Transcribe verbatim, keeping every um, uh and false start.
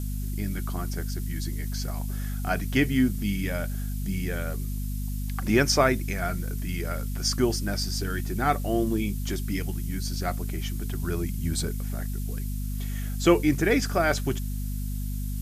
in the context of using Excel. Uh, to give you the uh, the um, the insight and the uh, the skills necessary to not only just be able to use this application, but to really use it effectively. So in today's class, which